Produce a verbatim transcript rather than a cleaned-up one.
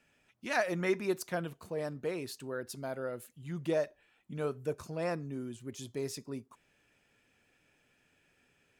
Yeah, and maybe it's kind of clan based where it's a matter of you get, you know, the clan news, which is basically